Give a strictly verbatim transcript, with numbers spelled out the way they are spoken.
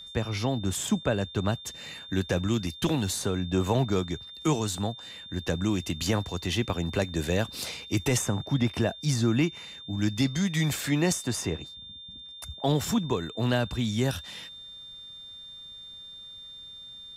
aspergeant de soupe à la tomate le tableau des tournesols de Van Gogh. Heureusement, le tableau était bien protégé par une plaque de verre. Était-ce un coup d'éclat isolé ou le début d'une funeste série ? En football, on a appris hier